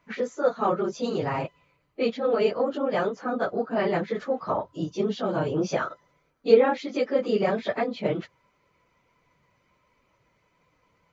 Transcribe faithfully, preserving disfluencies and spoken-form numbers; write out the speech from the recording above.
二十四号入侵以来，被称为欧洲粮仓的乌克兰粮食出口已经受到影响，也让世界各地粮食安全